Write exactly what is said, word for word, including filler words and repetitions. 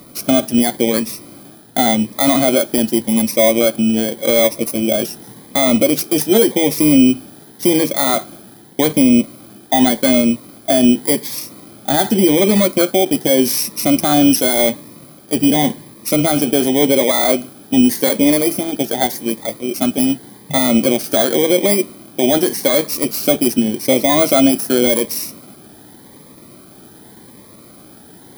just come up to me afterwards. Um, I don't have that fancy thing installed, but I can do it, or else I'll show you guys. Um, but it's it's really cool seeing seeing this app working on my phone, and it's I have to be a little bit more careful because sometimes uh, if you don't, sometimes if there's a little bit of lag when you start the animation because it has to recalculate something, um, it'll start a little bit late. But once it starts, it's silky smooth. So as long as I make sure that it's